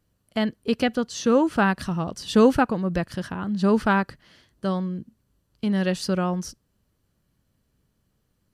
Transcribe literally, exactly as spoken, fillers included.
En ik heb dat zo vaak gehad. Zo vaak op mijn bek gegaan. Zo vaak dan in een restaurant